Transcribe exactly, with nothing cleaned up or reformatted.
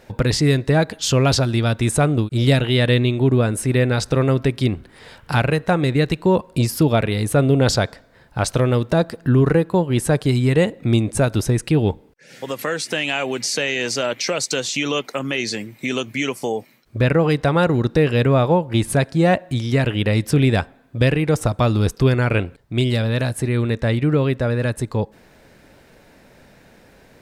Presidenteak solasaldi bat izan du ilargiaren inguruan ziren astronautekin. Arreta mediatiko izugarria izan du nasak. Astronautak lurreko gizakiei ere mintzatu zaizkigu. Well, the first thing I would say is uh, trust us, you look amazing. You look beautiful. Berrogeita hamar urte geroago gizakia ilargira itzuli da. Berriro zapaldu ez duen arren. Mila bederatziehun eta hirurogeita bederatziko